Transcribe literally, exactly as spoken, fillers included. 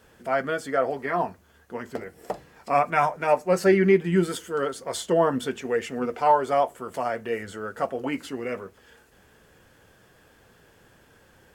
Five minutes, you got a whole gallon going through there. Uh, now, now, let's say you need to use this for a, a storm situation where the power's out for five days or a couple weeks or whatever.